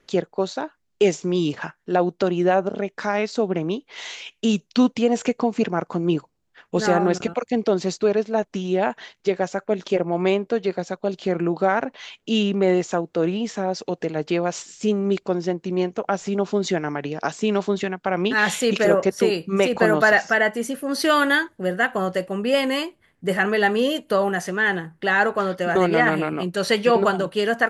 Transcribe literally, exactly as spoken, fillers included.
cualquier cosa, es mi hija. La autoridad recae sobre mí y tú tienes que confirmar conmigo. O sea, No, no es que no. porque entonces tú eres la tía, llegas a cualquier momento, llegas a cualquier lugar y me desautorizas o te la llevas sin mi consentimiento. Así no funciona, María. Así no funciona para mí Ah, sí, y creo pero que tú sí, me sí, pero para, conoces. para ti sí funciona, ¿verdad? Cuando te conviene, dejármela a mí toda una semana. Claro, cuando te vas de No, no, no, no, viaje. no. Entonces yo cuando No. quiero estar